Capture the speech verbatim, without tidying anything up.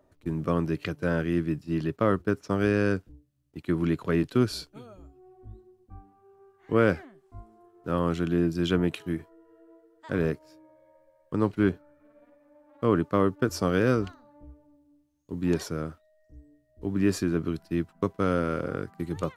qu'une bande de crétins arrive et dit « Les Power Pets sont réels » et que vous les croyez tous. Ouais. Non, je les ai jamais crus. Alex. Moi non plus. Oh, les Power Pets sont réels? Oubliez ça. Oubliez ces abrutis. Pourquoi pas quelque part